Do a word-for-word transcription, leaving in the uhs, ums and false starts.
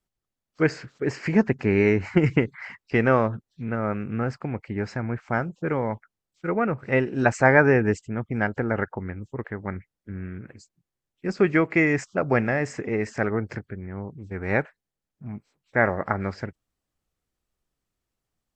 Pues, pues fíjate que, que no, no, no es como que yo sea muy fan, pero, pero bueno, el- la saga de Destino Final te la recomiendo porque, bueno, mm, es- pienso yo que está buena, es, es algo entretenido de ver. Mm, Claro, a no ser